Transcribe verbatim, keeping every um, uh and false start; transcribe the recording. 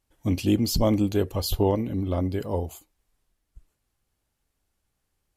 und Lebenswandel der Pastoren im Lande auf.